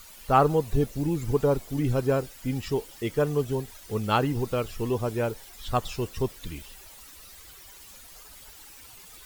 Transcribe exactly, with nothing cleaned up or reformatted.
তার মধ্যে পুরুষ ভোটার কুড়ি হাজার তিনশো একান্ন জন ও নারী ভোটার ষোলো হাজার সাতশো ছত্রিশ।